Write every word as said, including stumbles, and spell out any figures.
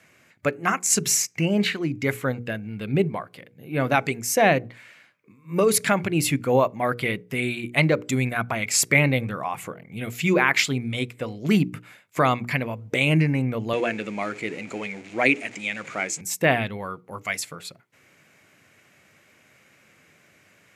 but not substantially different than the mid-market. You know, that being said, most companies who go up market, they end up doing that by expanding their offering. You know, few actually make the leap from kind of abandoning the low end of the market and going right at the enterprise instead, or or vice versa.